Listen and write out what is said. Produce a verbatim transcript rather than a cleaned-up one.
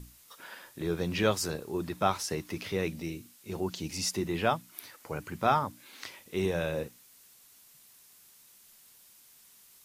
Les Avengers, au départ, ça a été créé avec des héros qui existaient déjà, pour la plupart. Et... Euh,